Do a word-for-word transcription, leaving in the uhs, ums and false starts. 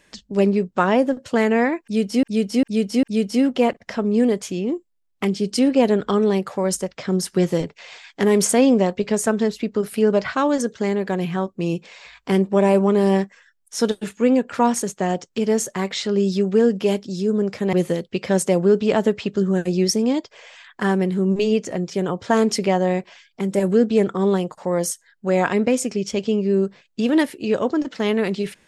When you buy the planner, you do, you do, you do, you do get community, and you do get an online course that comes with it. And I'm saying that because sometimes people feel, but how is a planner going to help me? And what I want to sort of bring across is that it is actually, you will get human connect with it, because there will be other people who are using it um, and who meet and, you know, plan together. And there will be an online course where I'm basically taking you, even if you open the planner and you